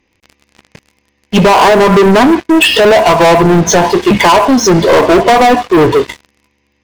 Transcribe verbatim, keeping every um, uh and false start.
Die bei einer benannten Stelle erworbenen Zertifikate sind europaweit gültig.